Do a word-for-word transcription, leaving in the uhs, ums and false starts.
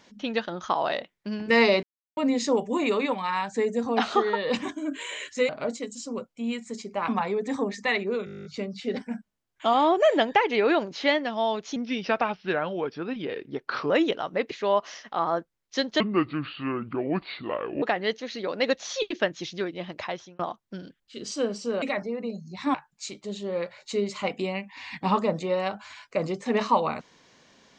听着很好哎，嗯。对，问题是我不会游泳啊，所以最后是所以而且这是我第一次去大马，因为最后我是带着游泳圈去的。哦，那能带着游泳圈，然后亲近一下大自然，我觉得也也可以了，没比说呃真真的就是游起来，我感觉就是有那个气氛，其实就已经很开心了。嗯，是是是，你感觉有点遗憾，去就是去海边，然后感觉感觉特别好玩。